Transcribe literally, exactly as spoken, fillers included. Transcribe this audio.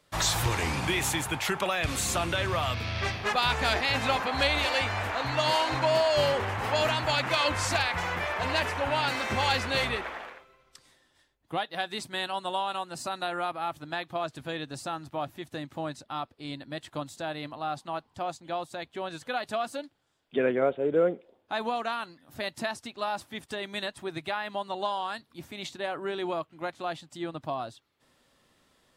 This is the Triple M Sunday Rub. Barco hands it off immediately. A long ball. Well done by Goldsack. And that's the one the Pies needed. Great to have this man on the line on the Sunday Rub after the Magpies defeated the Suns by fifteen points up in Metricon Stadium last night. Tyson Goldsack joins us. G'day, Tyson. G'day, guys. How you doing? Hey, well done. Fantastic last fifteen minutes with the game on the line. You finished it out really well. Congratulations to you and the Pies.